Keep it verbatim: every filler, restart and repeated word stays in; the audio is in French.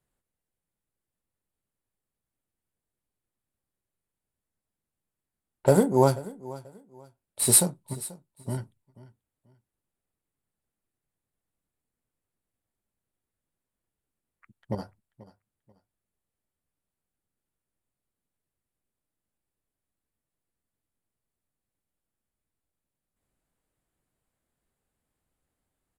T'as vu? Ouais, c'est ça. Mm. Ouais.